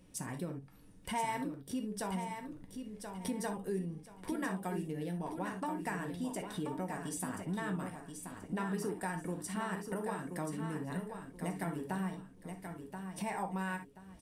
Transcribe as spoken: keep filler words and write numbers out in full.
ษายนแถมคิมจองคิมจองคิมจองอึนผู้นำเกาหลีเหนือยังบอกว่าต้องการที่จะเขียนประวัติศาสตร์หน้าใหม่นำไปสู่การรวมชาติระหว่างเกาหลีเหนือและเกาหลีใต้และเกาหลีใต้แค่ออกมา